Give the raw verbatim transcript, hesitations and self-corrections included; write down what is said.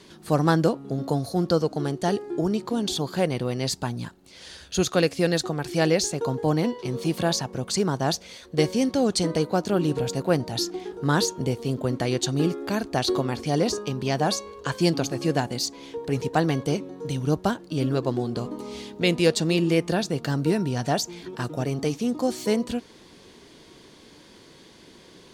formando un conjunto documental único en su género en España. Sus colecciones comerciales se componen, en cifras aproximadas, de ciento ochenta y cuatro libros de cuentas, más de cincuenta y ocho mil cartas comerciales enviadas a cientos de ciudades, principalmente de Europa y el Nuevo Mundo, veintiocho mil letras de cambio enviadas a cuarenta y cinco centros